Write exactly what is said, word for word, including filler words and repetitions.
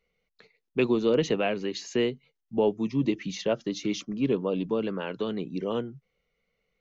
به گزارش ورزش سه با وجود پیشرفت چشمگیر والیبال مردان ایران